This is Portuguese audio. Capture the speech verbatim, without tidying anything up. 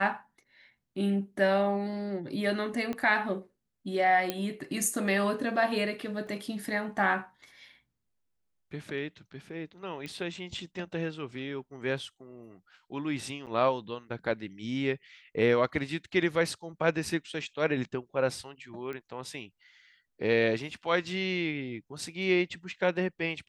Então, e eu não tenho carro. E aí, isso também é outra barreira que eu vou ter que enfrentar. Perfeito, perfeito. Não, isso a gente tenta resolver. Eu converso com o Luizinho lá, o dono da academia. É, eu acredito que ele vai se compadecer com sua história. Ele tem um coração de ouro. Então, assim, é, a gente pode conseguir aí te buscar de repente.